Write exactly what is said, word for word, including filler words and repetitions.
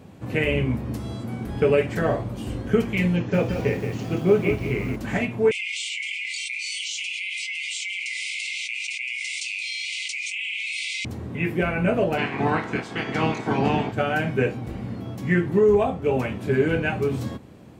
came to Lake Charles. Cookie and the Cupcakes, the Boogie King, Hank Williams. You've got another landmark that's been going for a long time that you grew up going to, and that was